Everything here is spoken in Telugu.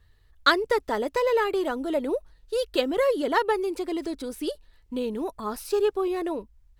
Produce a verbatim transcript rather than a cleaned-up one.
అంత తళతళలాడే రంగులను ఈ కెమెరా ఎలా బంధించగలదో చూసి నేను ఆశ్చర్యపోయాను.